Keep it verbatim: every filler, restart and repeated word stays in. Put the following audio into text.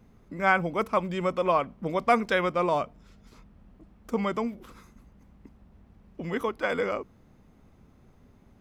งานผมก็ทำดีมาตลอดผมก็ตั้งใจมาตลอดทำไมต้องผมไม่เข้าใจเลยครับ